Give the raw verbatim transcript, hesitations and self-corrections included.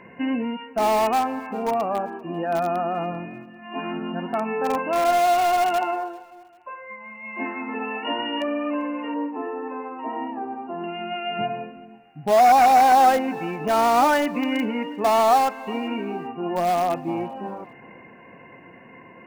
bintang kuatnya terbang-terbang Bay binyai bi plati dua bisa